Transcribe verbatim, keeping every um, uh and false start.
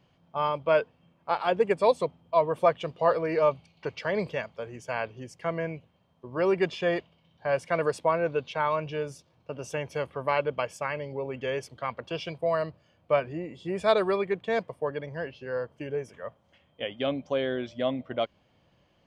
Um, but I, I think it's also a reflection partly of the training camp that he's had. He's come in really good shape, has kind of responded to the challenges that the Saints have provided by signing Willie Gay, some competition for him. But he, he's had a really good camp before getting hurt here a few days ago. Yeah, young players, young production.